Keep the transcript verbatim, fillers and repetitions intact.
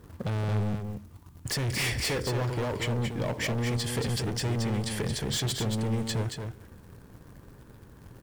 Um, to take the Wacky option, the option, you need to fit into the team, you need to fit into the system, you need to